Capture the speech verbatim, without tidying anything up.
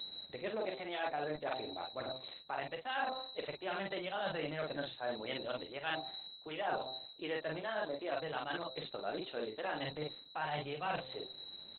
¿De qué es lo que se niega Calvente a firmar? Bueno, para empezar, efectivamente llegadas de dinero que no se sabe muy bien de dónde llegan, cuidado, y determinadas metidas de la mano, esto lo ha dicho él literalmente, para llevarse